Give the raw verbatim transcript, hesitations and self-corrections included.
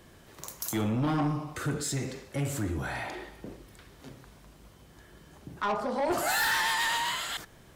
Your mum puts it everywhere. Alcohol?